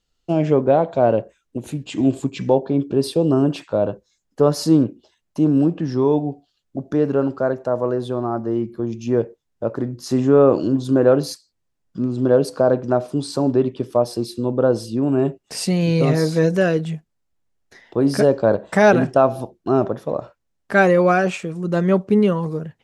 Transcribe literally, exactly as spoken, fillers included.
a jogar, cara, um fute- um futebol que é impressionante, cara. Então, assim, tem muito jogo. O Pedro era um cara que tava lesionado aí, que hoje em dia eu acredito que seja um dos melhores, um dos melhores caras que na função dele que faça isso no Brasil, né? Sim, Então, é assim, verdade. pois Ca- é, cara. Ele Cara, tava. Ah, pode falar. cara, eu acho, vou dar minha opinião agora.